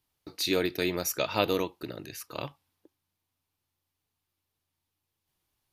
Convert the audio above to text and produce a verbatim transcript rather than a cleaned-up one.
どっち寄りと言いますか、ハードロックなんですか？